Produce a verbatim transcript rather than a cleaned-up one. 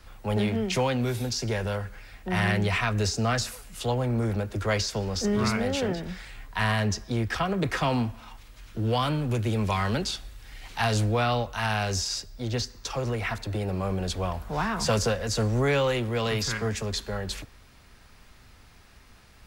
When you mm-hmm. join movements together mm-hmm. and you have this nice flowing movement, the gracefulness that mm-hmm. you just mentioned, and you kind of become one with the environment, as well as you just totally have to be in the moment as well. Wow. So it's a, it's a really, really okay. spiritual experience.